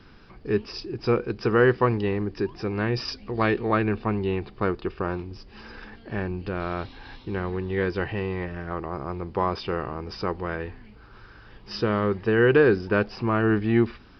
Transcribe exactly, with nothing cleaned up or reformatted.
It's it's a it's a very fun game. It's it's a nice light light and fun game to play with your friends, and uh, you know, when you guys are hanging out on, on the bus or on the subway. So there it is. That's my review